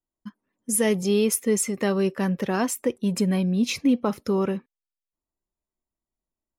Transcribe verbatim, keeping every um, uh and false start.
Задействуй световые контрасты и динамичные повторы.